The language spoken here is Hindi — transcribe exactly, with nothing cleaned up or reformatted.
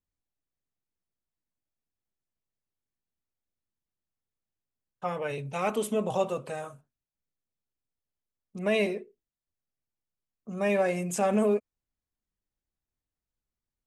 हाँ भाई, दांत उसमें बहुत होते हैं। नहीं, नहीं भाई, इंसानों